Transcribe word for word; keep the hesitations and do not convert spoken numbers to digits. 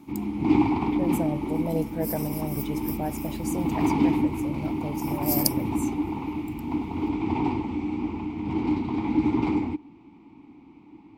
For example, many programming languages provide special syntax for referencing and updating array elements.